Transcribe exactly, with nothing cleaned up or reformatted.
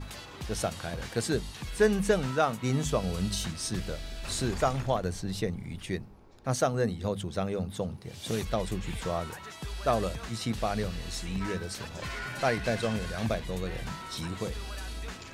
就散开了。可是真正让林爽文起事的是彰化的知县于俊，他上任以后主张用重点，所以到处去抓人。到了一七八六年十一月的时候，大理戴庄有两百多个人集会，